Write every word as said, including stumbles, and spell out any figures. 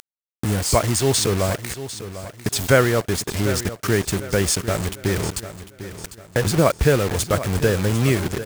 Yes. But he's also like, it's very obvious that he is the creative base of that midfield. It was a bit like Pirlo was back in the day, and they knew that